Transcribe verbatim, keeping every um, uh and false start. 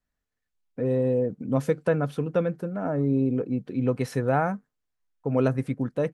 eh, no afecta en absolutamente nada y, lo- y- y lo que se da, como las dificultades